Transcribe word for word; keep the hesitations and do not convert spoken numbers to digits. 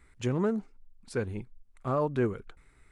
"Gentlemen," said he, "I'll do it."